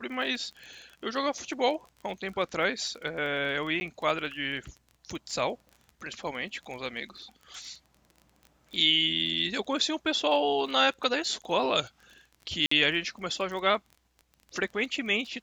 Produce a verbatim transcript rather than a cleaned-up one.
mas eu jogava futebol há um tempo atrás. É, eu ia em quadra de futsal, principalmente, com os amigos. E eu conheci um pessoal na época da escola, que a gente começou a jogar frequentemente